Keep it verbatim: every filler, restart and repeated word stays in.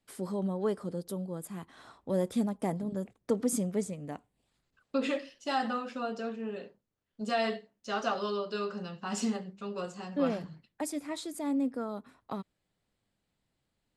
符合我们胃口的中国菜，我的天呐，感动的都不行不行的。不是，现在都说就是你在角角落落都有可能发现中国餐对，馆。而且它是在那个